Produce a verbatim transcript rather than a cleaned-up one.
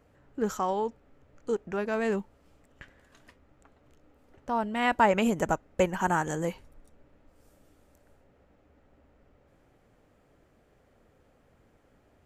หรือเขาอึดด้วยก็ไม่รู้ตอนแม่ไปไม่เห็นจะแบบเป็นขนาดนั้นเลย